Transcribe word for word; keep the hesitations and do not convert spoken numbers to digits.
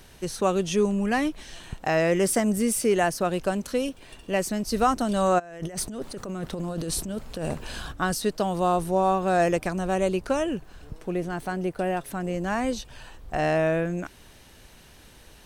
Des soirées de jeux au moulin. Euh, le samedi, c'est la soirée country. La semaine suivante, on a euh, de la snoot, c'est comme un tournoi de snoot. Euh, ensuite, on va avoir euh, le carnaval à l'école pour les enfants de l'école Enfants des Neiges. Euh,